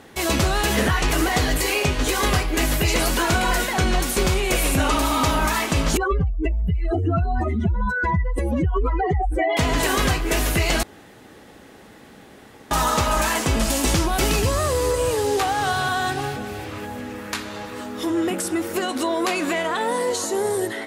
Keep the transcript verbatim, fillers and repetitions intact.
Makes me feel the way that I should.